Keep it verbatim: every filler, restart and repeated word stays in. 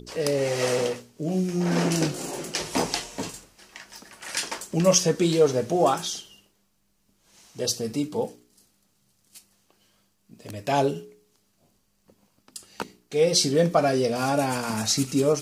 eh, un, unos cepillos de púas de este tipo, de metal, que sirven para llegar a sitios